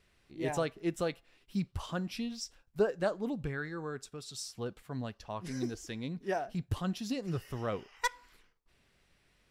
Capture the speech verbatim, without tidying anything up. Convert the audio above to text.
Yeah. It's like it's like he punches the that little barrier where it's supposed to slip from like talking into singing. Yeah. He punches it in the throat.